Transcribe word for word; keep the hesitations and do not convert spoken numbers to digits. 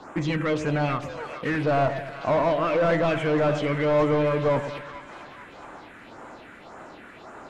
Eugene Preston now. Here's uh oh, oh, oh I got you, I got you. I'll go, I'll go, I'll go.